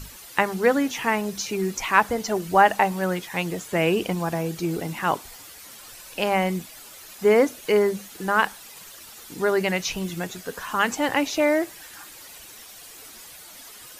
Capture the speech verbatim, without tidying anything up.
I'm really trying to tap into what I'm really trying to say and what I do and help. And this is not really going to change much of the content I share,